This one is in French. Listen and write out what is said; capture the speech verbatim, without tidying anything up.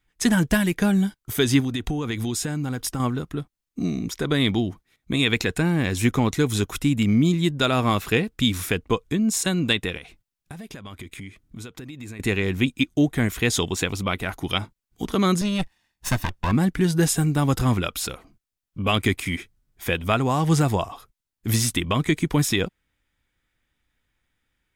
Tu sais, dans le temps à l'école, là, vous faisiez vos dépôts avec vos scènes dans la petite enveloppe. Là. Hum, c'était bien beau. Mais avec le temps, à ce vieux compte-là vous a coûté des milliers de dollars en frais, puis vous ne faites pas une scène d'intérêt. Avec la Banque Q, vous obtenez des intérêts élevés et aucun frais sur vos services bancaires courants. Autrement dit, ça fait pas mal plus de scènes dans votre enveloppe, ça. Banque Q. Faites valoir vos avoirs. Visitez banque q point c a.